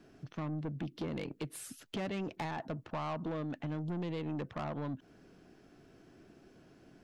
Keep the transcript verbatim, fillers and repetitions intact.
from the beginning. It's getting at the problem and eliminating the problem